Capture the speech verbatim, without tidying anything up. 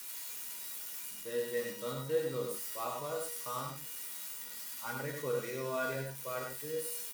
Desde entonces los Papa Hans han recorrido varias partes